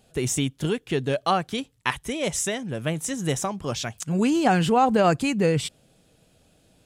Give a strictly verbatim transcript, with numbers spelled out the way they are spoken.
et ses trucs de hockey à T S N le vingt-six décembre prochain. Oui, un joueur de hockey de